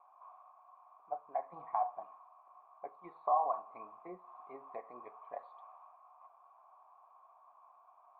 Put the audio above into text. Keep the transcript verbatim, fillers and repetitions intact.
but nothing happened. But you saw one thing, this is getting refreshed.